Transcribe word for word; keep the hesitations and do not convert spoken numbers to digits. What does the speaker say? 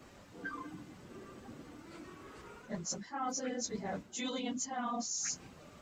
And some houses. We have Julian's house.